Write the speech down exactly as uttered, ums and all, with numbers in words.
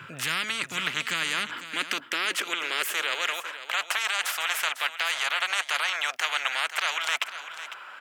ಜಾಮಿ ಉಲ್ ಹಿಕಾಯ ಮತ್ತು ತಾಜ್ ಉಲ್ ಮಾಸಿರ್ ಅವರು ಪೃಥ್ವಿರಾಜ್ ಸೋಲಿಸಲ್ಪಟ್ಟ ಎರಡನೇ ತರೈನ್ ಯುದ್ಧವನ್ನು ಮಾತ್ರ ಉಲ್ಲೇಖ